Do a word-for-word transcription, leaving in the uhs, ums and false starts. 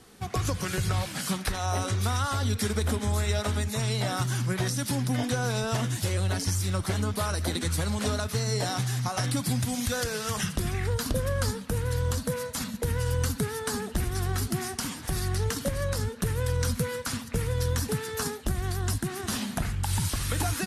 Con calma, io credo come io non venea. Vedi se pum pum girl è un assassino quando balla, quiere che todo el mundo la vea. I like your pum pum girl.